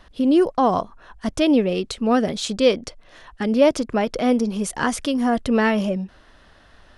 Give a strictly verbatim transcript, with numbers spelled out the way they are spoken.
He knew all, at any rate more than she did, and yet it might end in his asking her to marry him.